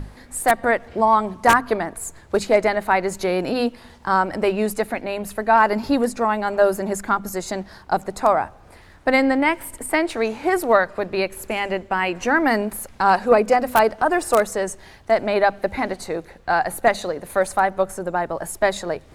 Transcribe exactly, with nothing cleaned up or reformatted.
separate long documents, which he identified as J and E, um, and they used different names for God, and he was drawing on those in his composition of the Torah. But in the next century, his work would be expanded by Germans uh, who identified other sources that made up the Pentateuch, uh, especially, the first five books of the Bible especially.